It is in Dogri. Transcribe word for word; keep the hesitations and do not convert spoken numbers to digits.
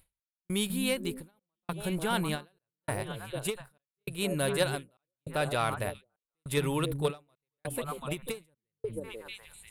मिगी एह् दिक्खना खंझाने आह्‌ला लगदा ऐ जे खर्चे गी नजरअंदाज कीता जा'रदा ऐ ते जरूरत कोला मते पैसे दित्ते जंदे न।